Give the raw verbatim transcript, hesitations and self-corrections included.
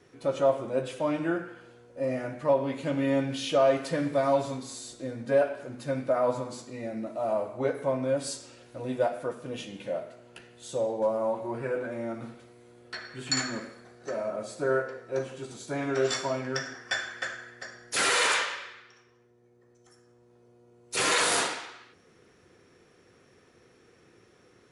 touch off an edge finder and probably come in shy ten thousandths in depth and ten thousandths in uh, width on this, and leave that for a finishing cut. So uh, I'll go ahead and just using a uh, stair edge, just a standard edge finder.